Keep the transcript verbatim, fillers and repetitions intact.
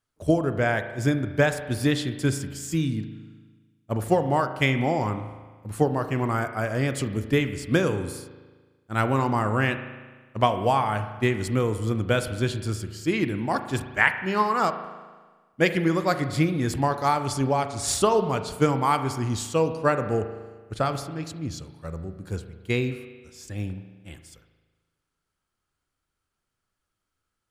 quarterback is in the best position to succeed. Uh, before Mark came on, before Mark came on, I, I answered with Davis Mills, and I went on my rant about why Davis Mills was in the best position to succeed, and Mark just backed me on up, making me look like a genius. Mark obviously watches so much film. Obviously, he's so credible, which obviously makes me so credible because we gave the same answer.